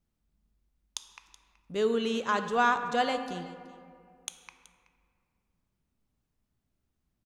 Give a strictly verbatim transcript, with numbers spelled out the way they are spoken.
Beuli ajwa joleki.